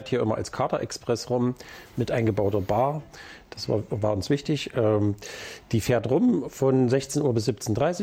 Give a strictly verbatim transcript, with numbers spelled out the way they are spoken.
Hier immer als Kater-Express rum mit eingebauter Bar. Das war, war uns wichtig. Ähm, die fährt rum von sechzehn Uhr bis siebzehn Uhr dreißig.